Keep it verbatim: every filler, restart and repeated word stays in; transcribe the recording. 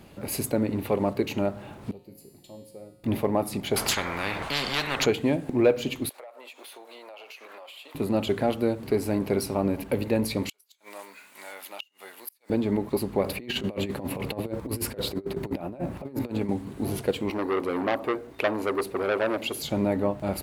systemy informatyczne dotyczące informacji przestrzennej i jednocześnie ulepszyć, usprawnić usługi na rzecz ludności. To znaczy każdy, kto jest zainteresowany ewidencją przestrzenną w naszym województwie, będzie mógł w sposób łatwiejszy, bardziej komfortowy uzyskać tego typu dane, a więc będzie mógł uzyskać różnego rodzaju mapy, plany zagospodarowania przestrzennego,